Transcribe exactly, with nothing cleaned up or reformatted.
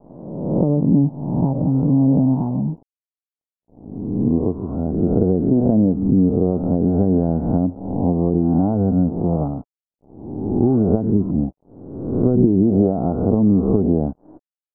Čítanie z knihy proroka Izaiáša hovorí nádherné slova. Už zakvitne, slepí vidia a chromí chodia,